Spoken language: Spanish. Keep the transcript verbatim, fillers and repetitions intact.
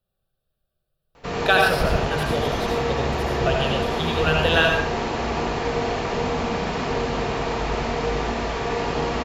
Casas algunas cosas con compañeros y durante la